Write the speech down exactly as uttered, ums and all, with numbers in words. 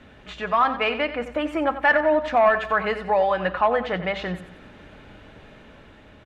Javon Vavik is facing a federal charge for his role in the college admissions